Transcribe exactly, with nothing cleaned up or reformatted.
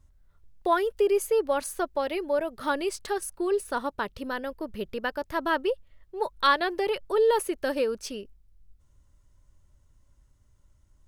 ପଇଁତିରିଶି ବର୍ଷ ପରେ ମୋର ଘନିଷ୍ଠ ସ୍କୁଲ୍ ସହପାଠୀମାନଙ୍କୁ ଭେଟିବା କଥା ଭାବି ମୁଁ ଆନନ୍ଦରେ ଉଲ୍ଲସିତ ହେଉଛି।